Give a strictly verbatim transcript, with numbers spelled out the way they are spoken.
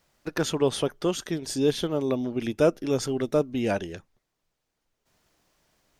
Recerca sobre els factors que incideixen en la mobilitat i la seguretat viària.